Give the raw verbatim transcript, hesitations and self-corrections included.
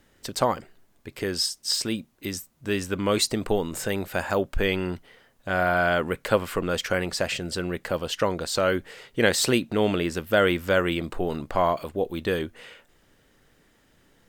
to time, because sleep is is the most important thing for helping uh, recover from those training sessions and recover stronger. So, you know, sleep normally is a very, very important part of what we do.